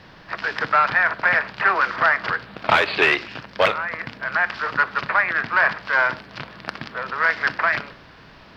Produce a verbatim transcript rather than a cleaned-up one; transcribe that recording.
It's about half past two in Frankfurt. I see. Well, I, and that's the, the, the plane is left. Uh, the, the regular plane